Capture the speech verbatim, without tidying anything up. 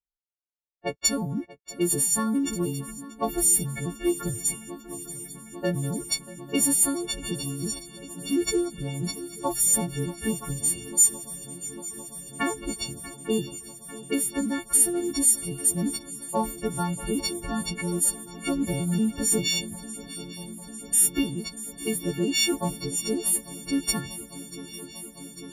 A tone is a sound wave of a single frequency. A note is a sound produced due to a blend of several frequencies. Amplitude A is the maximum displacement of the vibrating particles from their mean position. Speed is the ratio of distance to time.